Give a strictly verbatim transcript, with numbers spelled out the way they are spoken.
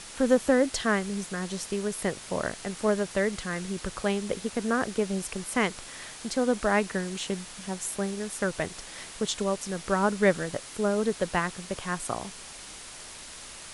For the third time his majesty was sent for, and for the third time he proclaimed that he could not give his consent until the bridegroom should have slain a serpent, which dwelt in a broad river that flowed at the back of the castle.